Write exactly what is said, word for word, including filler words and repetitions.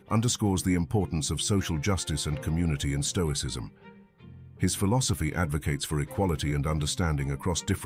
underscores the importance of social justice and community in Stoicism. His philosophy advocates for equality and understanding across different